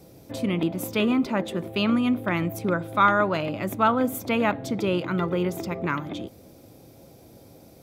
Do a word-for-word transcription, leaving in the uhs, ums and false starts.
opportunity to stay in touch with family and friends who are far away, as well as stay up to date on the latest technology.